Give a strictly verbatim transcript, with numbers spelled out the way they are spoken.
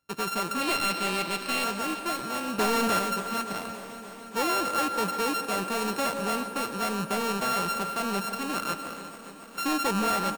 With a complete upgrade, it will clear one point one billion dollars of capital. Williams also briefed on going to get one point one billion dollars to fund the China offer. Here's a more